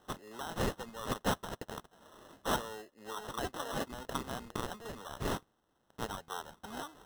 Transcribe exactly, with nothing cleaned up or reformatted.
less than where we're at. So we're like multi and something less in Alberta.